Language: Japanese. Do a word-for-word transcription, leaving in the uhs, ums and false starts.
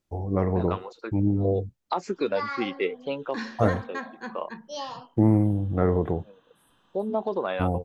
おなるほど。なんかもうちょっとうこう、ん。熱くなりすぎて喧嘩っぽくはい。なっちゃうっていうか、うーん、なるほど。こんなことないなとあ